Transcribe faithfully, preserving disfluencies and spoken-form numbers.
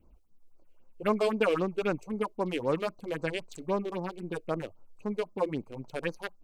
이런 가운데 언론들은 총격범이 월마트 매장의 직원으로 확인됐다며 총격범인 경찰에